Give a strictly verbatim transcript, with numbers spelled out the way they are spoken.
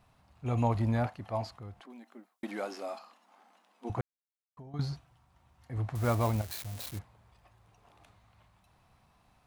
L'homme ordinaire qui pense que tout n'est que le fruit du hasard. Vous connaissez une cause et vous pouvez avoir une action dessus.